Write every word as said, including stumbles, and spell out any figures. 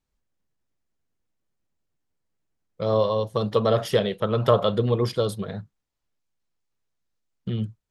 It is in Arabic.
اه اه، فانت مالكش يعني، فاللي انت هتقدمه ملوش لازمه يعني. مم.